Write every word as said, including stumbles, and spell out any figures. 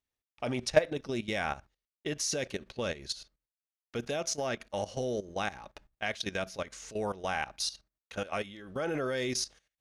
I mean, technically, yeah, it's second place, but that's like a whole lap. Actually, that's like four laps. You're running a race,